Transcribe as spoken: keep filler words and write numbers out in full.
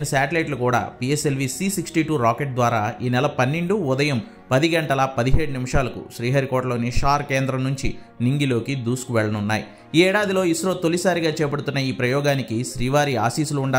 శాటిలైట్లు కూడా PSLV C sixty two rocket ద్వారా ఈ నెల పన్నెండు ఉదయం పది గంటల పదిహేడు నిమిషాలకు శ్రీహరికోటలోని షార్ కేంద్రం నుంచి నింగిలోకి దూసుకు వెళ్లనున్నాయి. ఈ ఏడాదిలో ఇస్రో తొలిసారిగా చేపడుతున్న ఈ ప్రయోగానికి శ్రీవారి ఆశీస్సులు ఉండాలి.